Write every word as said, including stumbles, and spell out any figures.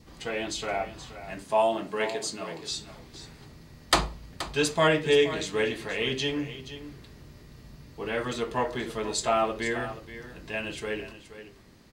tray and strap, and fall and break its nose. This party pig is ready for aging, whatever is appropriate for the style of beer, and then it's ready.